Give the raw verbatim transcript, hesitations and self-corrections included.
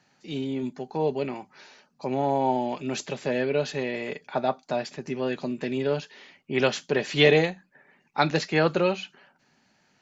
y un poco, bueno, cómo nuestro cerebro se adapta a este tipo de contenidos y los prefiere antes que otros